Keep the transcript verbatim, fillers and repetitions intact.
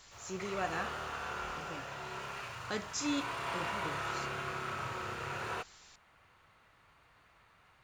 C D one ah. Okay. A G. Oh, how do